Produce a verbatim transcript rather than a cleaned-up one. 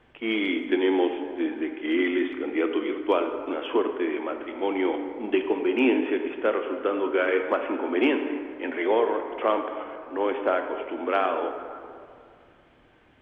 Aquí tenemos, desde que él es candidato virtual, una suerte de matrimonio de conveniencia que está resultando cada vez más inconveniente. En rigor, Trump no está acostumbrado